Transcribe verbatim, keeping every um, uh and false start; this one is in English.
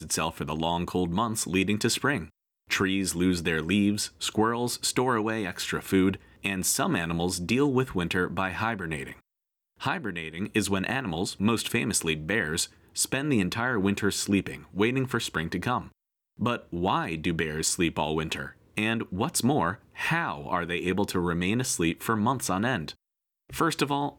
itself for the long cold months leading to spring. Trees lose their leaves, squirrels store away extra food, and some animals deal with winter by hibernating. Hibernating is when animals, most famously bears, spend the entire winter sleeping, waiting for spring to come. But why do bears sleep all winter? And what's more, how are they able to remain asleep for months on end? First of all,